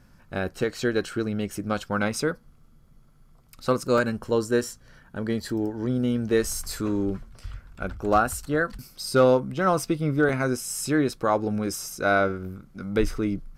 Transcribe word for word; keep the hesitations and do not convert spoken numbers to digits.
uh, texture that really makes it much more nicer. So let's go ahead and close this. I'm going to rename this to a glass here. So generally speaking, V-Ray has a serious problem with uh, basically